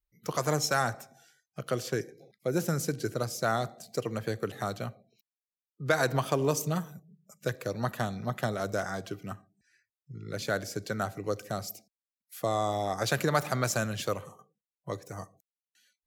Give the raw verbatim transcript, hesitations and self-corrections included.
اتوقع ثلاث ساعات اقل شيء. فجلسنا نسجل ثلاث ساعات جربنا فيها كل حاجه. بعد ما خلصنا اتذكر ما كان ما كان الاداء عاجبنا الاشياء اللي سجلناها في البودكاست، فعشان كذا ما تحمسنا ننشرها وقتها.